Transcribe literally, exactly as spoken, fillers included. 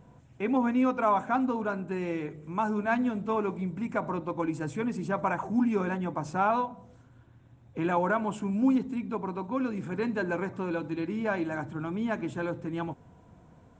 Hemos venido trabajando durante más de un año en todo lo que implica protocolizaciones y ya para julio del año pasado elaboramos un muy estricto protocolo diferente al del resto de la hotelería y la gastronomía, que ya los teníamos